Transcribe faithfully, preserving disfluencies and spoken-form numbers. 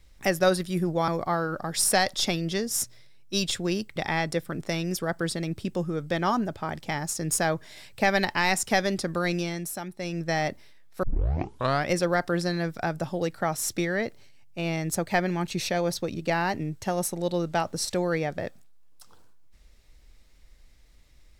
as those of you who want our, our set changes each week to add different things representing people who have been on the podcast. And so Kevin, I asked Kevin to bring in something that for, uh, is a representative of the Holy Cross Spirit. And so Kevin, why don't you show us what you got and tell us a little about the story of it?